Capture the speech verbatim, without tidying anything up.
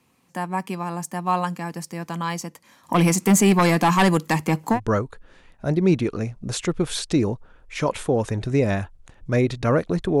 väkivallasta ja vallankäytöstä, jota naiset, oli he sitten siivoja tai Hollywood-tähtiä, broke, and immediately the strip of steel shot forth into the air, made directly towards